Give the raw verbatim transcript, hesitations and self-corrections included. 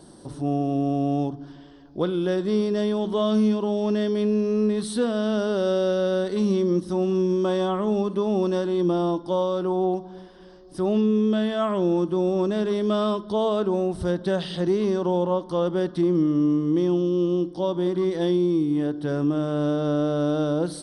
غفور. والذين يظاهرون من نسائهم ثم يعودون لما قالوا ثم يعودون لما قالوا فتحرير رقبة من قبل أن يتماس